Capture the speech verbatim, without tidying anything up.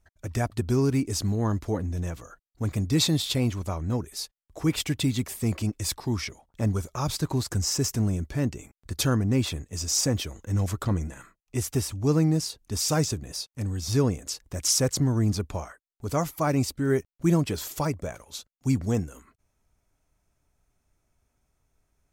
Adaptability is more important than ever. When conditions change without notice, quick strategic thinking is crucial. And with obstacles consistently impending, determination is essential in overcoming them. It's this willingness, decisiveness, and resilience that sets Marines apart. With our fighting spirit, we don't just fight battles, we win them.